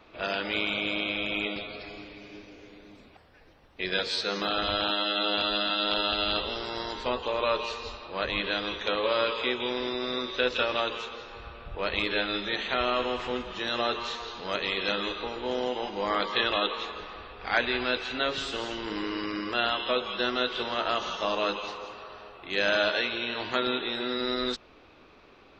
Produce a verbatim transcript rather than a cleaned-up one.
آمين. إذا السماء انفطرت وإذا الكواكب انتثرت وإذا البحار فجرت وإذا القبور بعثرت علمت نفس ما قدمت وأخرت. يا أيها الإنسان